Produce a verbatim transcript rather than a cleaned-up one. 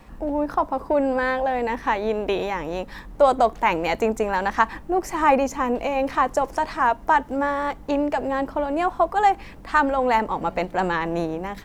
อุ้ยขอบพระคุณมากเลยนะคะยินดีอย่างยิ่งตัวตกแต่งเนี่ยจริงๆแล้วนะคะลูกชายดิฉันเองค่ะจบสถาปัตย์มาอินกับงานโคโลเนียลเขาก็เลยทำโรงแรมออกมาเป็นประมาณนี้นะคะ